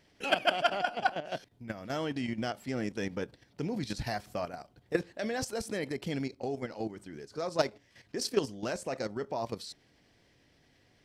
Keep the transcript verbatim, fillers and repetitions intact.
No, not only do you not feel anything, but the movie's just half thought out. It, I mean, that's that's the thing that came to me over and over through this, because I was like, this feels less like a ripoff of